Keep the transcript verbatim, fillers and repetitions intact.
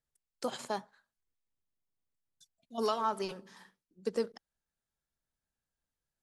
تحفة. والله العظيم. بتبقى